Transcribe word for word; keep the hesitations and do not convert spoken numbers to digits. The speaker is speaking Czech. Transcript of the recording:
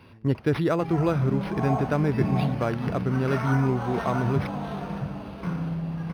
Někteří ale tuhle hru s identitami využívají, aby měli výmluvu a mohli